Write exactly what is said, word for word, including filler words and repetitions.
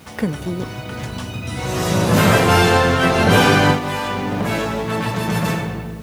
更低。